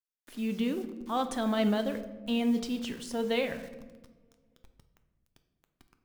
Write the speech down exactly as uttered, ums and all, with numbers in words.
If you do, I'll tell my mother and the teacher, so there.